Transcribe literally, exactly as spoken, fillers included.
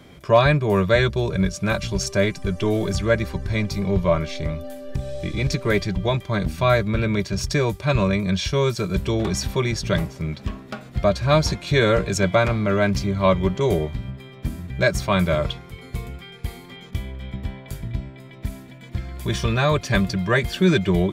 Primed or available in its natural state, the door is ready for painting or varnishing. The integrated one point five millimeter steel paneling ensures that the door is fully strengthened. But how secure is a Banham Meranti hardwood door? Let's find out. We shall now attempt to break through the door